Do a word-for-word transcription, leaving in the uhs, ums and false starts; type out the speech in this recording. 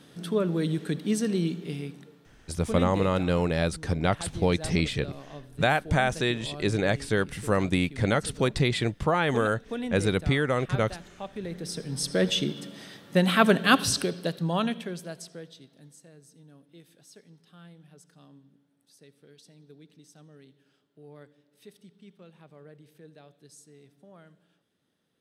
Tool where you could easily uh, is the phenomenon known as Canucksploitation. That passage is an excerpt from the Canucksploitation primer as it appeared on Canucks. Populate a certain spreadsheet, then have an app script that monitors that spreadsheet and says, you know, if a certain time has come, say for saying the weekly summary, or fifty people have already filled out this uh, form,